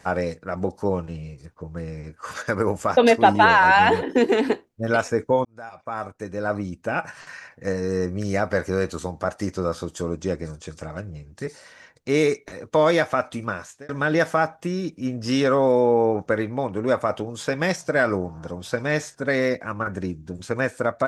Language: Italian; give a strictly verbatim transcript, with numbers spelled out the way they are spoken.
fare la Bocconi come, come avevo Come fatto io papà? nella, nella seconda parte della vita eh, mia, perché ho detto sono partito da sociologia che non c'entrava niente. E eh, poi ha fatto i master, ma li ha fatti in giro per il mondo. Lui ha fatto un semestre a Londra, un semestre a Madrid, un semestre a